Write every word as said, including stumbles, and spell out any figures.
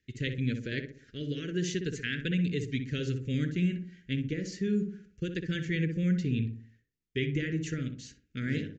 taking effect. A lot of the shit that's happening is because of quarantine. And guess who put the country into quarantine? Big Daddy Trumps. All right. Yeah.